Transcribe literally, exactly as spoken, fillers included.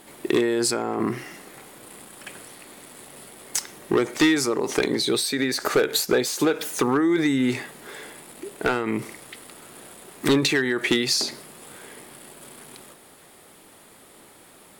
is um, with these little things. You'll see these clips. They slip through the um, interior piece,